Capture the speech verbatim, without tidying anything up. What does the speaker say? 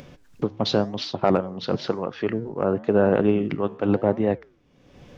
شوف مثلا نص حلقة من المسلسل وأقفله، وبعد كده أجي الوجبة اللي بعديها.